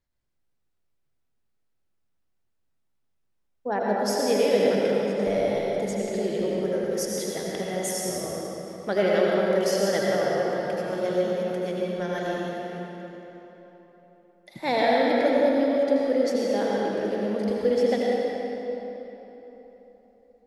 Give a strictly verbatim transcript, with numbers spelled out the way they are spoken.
Guarda, posso dire, io vedo anche molte, molte similitudini con quello che succede anche adesso, magari non con persone, però anche con gli allevamenti di animali. Eh, è un libro che mi ha molto incuriosita, un libro che mi ha molto incuriosita.